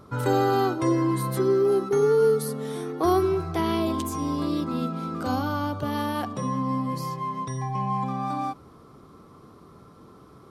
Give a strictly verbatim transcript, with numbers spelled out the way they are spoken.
Vorhus umteilt seine Gaben aus.